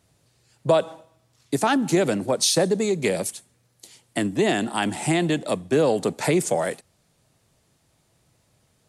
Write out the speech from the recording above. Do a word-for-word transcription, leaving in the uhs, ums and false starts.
But if I'm given what's said to be a gift, and then I'm handed a bill to pay for it,